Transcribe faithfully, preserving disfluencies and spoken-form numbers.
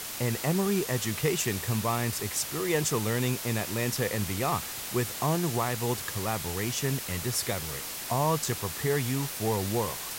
And Emory Education combines experiential learning in Atlanta and beyond with unrivaled collaboration and discovery, all to prepare you for a world